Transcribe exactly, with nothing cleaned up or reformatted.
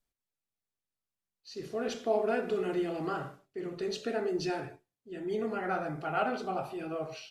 Si fores pobre et donaria la mà, però tens per a menjar, i a mi no m'agrada emparar els balafiadors.